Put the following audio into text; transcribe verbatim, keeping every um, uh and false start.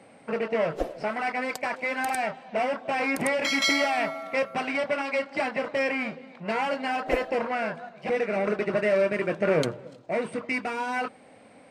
सामना कहते काके नाल है लो टाई फेर की है कि बल्लीए बनांगे झांजर तेरी नाल नाल तेरे तुरना खेल ग्राउंड में वधे हुए मेरे मित्र और सुट्टी बाल